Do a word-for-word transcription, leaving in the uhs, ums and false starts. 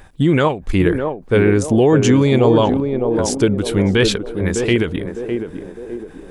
You know, Peter, that it is Lord Julian alone that stood between Bishop and his hate of you.